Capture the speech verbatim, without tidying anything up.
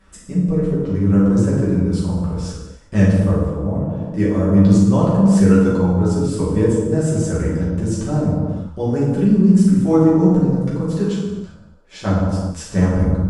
imperfectly represented in this Congress. And furthermore, the Army does not consider the Congress of Soviets necessary at this time, only three weeks before the opening of the Constitution. Shouts, stamping,